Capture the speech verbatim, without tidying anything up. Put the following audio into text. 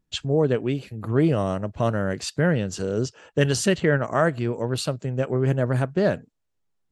more that we can agree on upon our experiences than to sit here and argue over something that we never have been.